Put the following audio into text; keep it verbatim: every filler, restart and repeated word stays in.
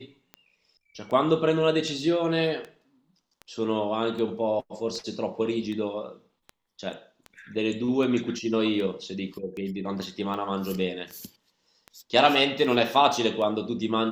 Cioè, quando prendo una decisione sono anche un po' forse troppo rigido, cioè delle due mi cucino io se dico che durante la settimana mangio bene. Chiaramente non è facile quando tu ti mangi